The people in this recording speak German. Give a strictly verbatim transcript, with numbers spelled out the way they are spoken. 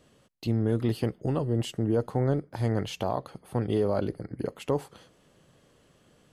Die möglichen unerwünschten Wirkungen hängen stark vom jeweiligen Wirkstoff